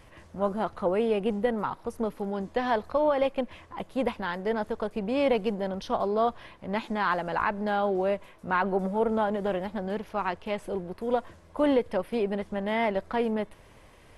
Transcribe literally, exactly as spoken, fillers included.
مواجهه قويه جدا مع خصم في منتهى القوه، لكن اكيد احنا عندنا ثقه كبيره جدا ان شاء الله ان احنا على ملعبنا ومع جمهورنا نقدر ان احنا نرفع كاس البطوله. كل التوفيق بنتمناه لقائمه